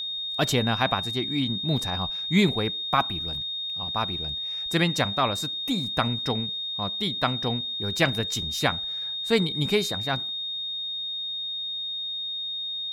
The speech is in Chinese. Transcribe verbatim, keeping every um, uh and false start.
而且呢还把这些运木材、哦、运回巴比伦、哦、巴比伦这边讲到了是地当中、哦、地当中有这样的景象，所以 你, 你可以想象